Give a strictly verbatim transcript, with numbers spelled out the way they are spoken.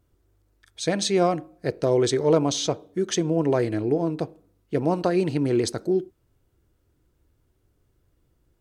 Sen sijaan, että olisi olemassa yksi muunlajinen luonto ja monta inhimillistä kulttuuria,